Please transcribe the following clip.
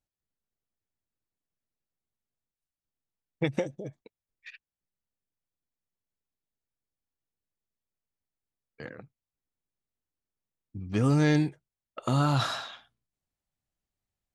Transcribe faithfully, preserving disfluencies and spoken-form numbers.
Yeah. Villain. Uh,